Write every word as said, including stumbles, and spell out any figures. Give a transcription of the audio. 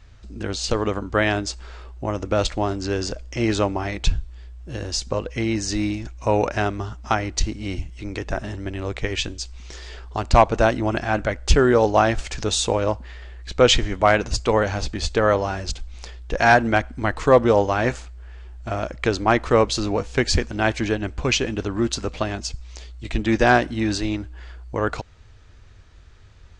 there's several different brands. One of the best ones is Azomite. It's spelled A Z O M I T E. You can get that in many locations. On top of that, you want to add bacterial life to the soil, especially if you buy it at the store. It has to be sterilized. To add mic microbial life, because uh, microbes is what fixate the nitrogen and push it into the roots of the plants. You can do that using what are called